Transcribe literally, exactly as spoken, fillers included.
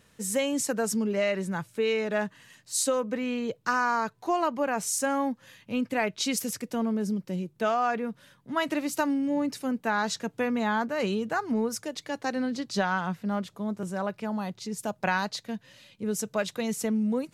presença das mulheres na feira, sobre a colaboração entre artistas que estão no mesmo território. Uma entrevista muito fantástica, permeada aí da música de Catarina de Já. Afinal de contas, ela que é uma artista prática, e você pode conhecer muito